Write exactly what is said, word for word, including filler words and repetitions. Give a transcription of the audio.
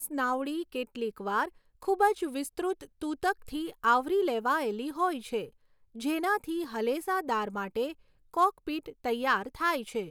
સ્નાવડી કેટલીકવાર ખૂબ જ વિસ્તૃત તૂતકથી આવરી લેવાયેલી હોય છે જેનાથી હલેસાદાર માટે 'કૉકપિટ' તૈયાર થાય છે.